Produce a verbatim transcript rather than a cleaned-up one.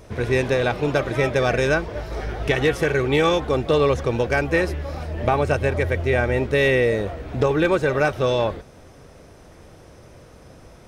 El presidente de la Junta, el presidente Barreda, que ayer se reunió con todos los convocantes. Vamos a hacer que efectivamente doblemos el brazo